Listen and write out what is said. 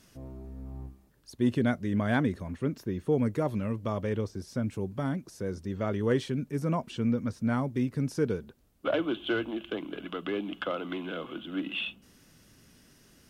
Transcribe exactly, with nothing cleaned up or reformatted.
Speaking at the Miami conference, the former governor of Barbados' central bank says devaluation is an option that must now be considered. I would certainly think that the Barbadian economy now has reached